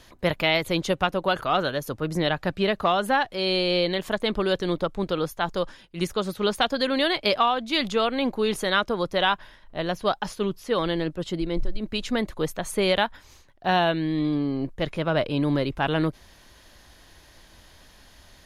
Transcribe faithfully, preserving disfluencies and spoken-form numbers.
perché si è inceppato qualcosa, adesso poi bisognerà capire cosa, e nel frattempo lui ha tenuto appunto lo stato, il discorso sullo Stato dell'Unione, e oggi è il giorno in cui il Senato voterà eh, la sua assoluzione nel procedimento di impeachment questa sera, um, perché vabbè i numeri parlano